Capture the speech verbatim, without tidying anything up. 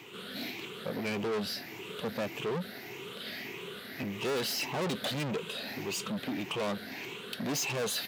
What we're going to do is put that through. And this, I already cleaned it. It was completely clogged. This has